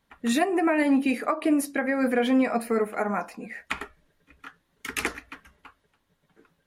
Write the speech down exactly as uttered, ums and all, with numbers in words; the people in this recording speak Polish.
"Rzędy maleńkich okien sprawiały wrażenie otworów armatnych."